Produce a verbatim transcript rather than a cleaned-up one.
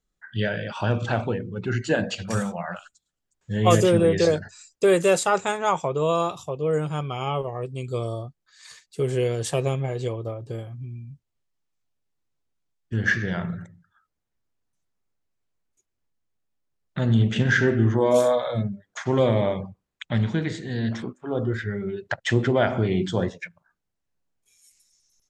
也好像不太会，我就是见挺多人玩的，觉得应哦，该挺对对对有意思的。对，在沙滩上好多好多人还蛮爱玩那个，就是沙滩排球的。对，嗯。对，是这样的。那你平时比如说，嗯，除了啊，你会呃，除除了就是打球之外，会做一些什么？